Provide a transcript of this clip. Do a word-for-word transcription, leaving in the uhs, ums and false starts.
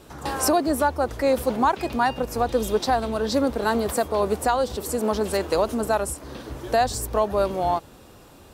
Сьогодні заклад «Київфудмаркет» має працювати в звичайному режимі, принаймні це пообіцяли, що всі зможуть зайти. От ми зараз теж спробуємо